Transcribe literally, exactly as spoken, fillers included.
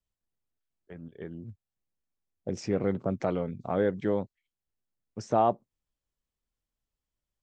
el, el, el cierre del pantalón. A ver, yo estaba